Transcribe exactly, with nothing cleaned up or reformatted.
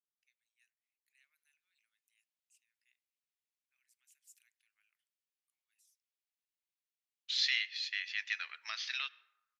que veían, creaban algo y lo vendían, sino que ahora es más abstracto el valor. ¿Cómo ves? Sí, sí, sí entiendo. Más en los